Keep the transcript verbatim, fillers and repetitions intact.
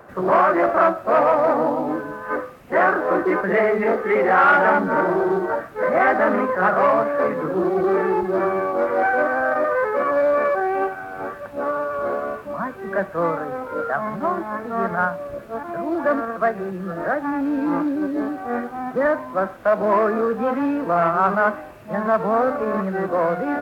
Слове простом, сердцу теплее, если рядом друг, преданный хороший друг. Мать, которой давно съедена, другом своим родни, детство с тобой уделила она, все заботы и невзгоды